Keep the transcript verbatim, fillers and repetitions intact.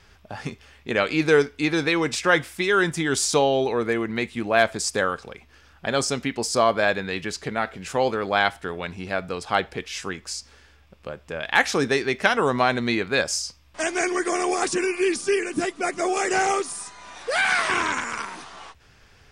Uh, you know, either either they would strike fear into your soul or they would make you laugh hysterically. I know some people saw that and they just could not control their laughter when he had those high-pitched shrieks. But uh, actually, they, they kind of reminded me of this. And then we're going to Washington, D C to take back the White House! Yeah!